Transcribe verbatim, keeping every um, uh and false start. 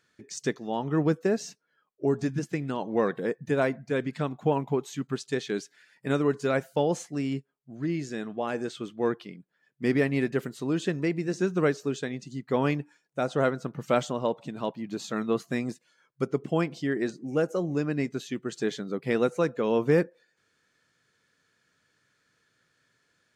stick longer with this, or did this thing not work? Did I did I become quote unquote superstitious? In other words, did I falsely reason why this was working? Maybe I need a different solution. Maybe this is the right solution. I need to keep going. That's where having some professional help can help you discern those things. But the point here is, let's eliminate the superstitions, okay? Let's let go of it.